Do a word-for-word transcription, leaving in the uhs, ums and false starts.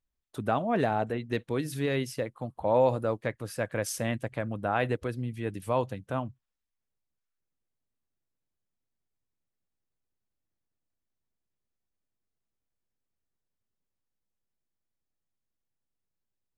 Tu dá uma olhada e depois vê aí se é- concorda, o que é que você acrescenta, quer mudar e depois me envia de volta, então?